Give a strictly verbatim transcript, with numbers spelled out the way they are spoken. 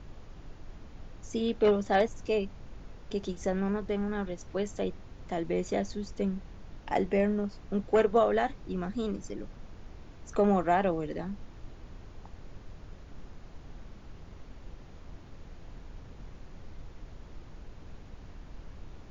Sí, pero sabes qué, que quizás no nos den una respuesta y tal vez se asusten al vernos un cuervo hablar, imagínenselo. Es como raro, ¿verdad?